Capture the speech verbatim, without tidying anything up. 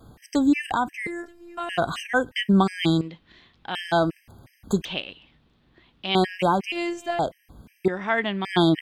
of you out there, uh, heart and mind um, decay. And the idea is that your heart and mind